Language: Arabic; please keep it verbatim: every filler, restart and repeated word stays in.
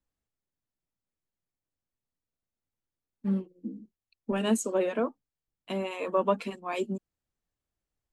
مم. وانا صغيرة، آه بابا كان وعدني